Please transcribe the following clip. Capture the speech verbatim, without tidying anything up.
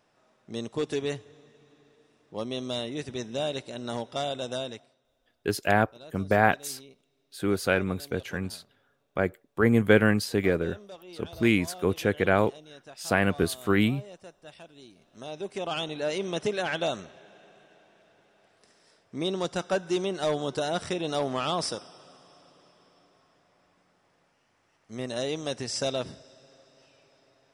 من كتبه ومما يثبت ذلك أنه قال ذلك. This app combats suicide amongst veterans by bringing veterans together. So please go check it out. Sign up is free. ما ذكر عن الأئمة الأعلام من متقدم أو متأخر أو معاصر من أئمة السلف